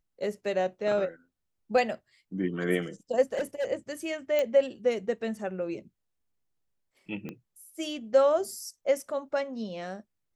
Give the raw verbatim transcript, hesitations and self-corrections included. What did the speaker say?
Espérate a, a ver. ver. Bueno. Dime, dime. Este, este, este sí es de, de, de, de pensarlo bien. Uh-huh. Si dos es compañía